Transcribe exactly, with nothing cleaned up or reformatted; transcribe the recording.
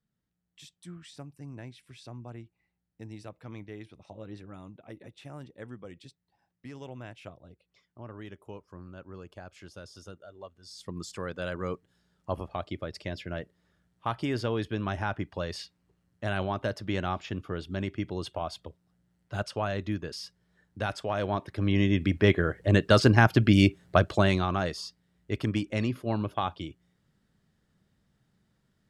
just do something nice for somebody in these upcoming days with the holidays around. I, I challenge everybody, just be a little Matt Shottlake. I want to read a quote from that really captures this. Is that I love this from the story that I wrote off of Hockey Fights Cancer Night. Hockey has always been my happy place, and I want that to be an option for as many people as possible. That's why I do this. That's why I want the community to be bigger, and it doesn't have to be by playing on ice. It can be any form of hockey.